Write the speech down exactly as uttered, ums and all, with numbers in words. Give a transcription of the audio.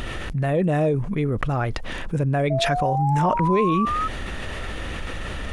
No, no, we replied, with a knowing chuckle. Not we.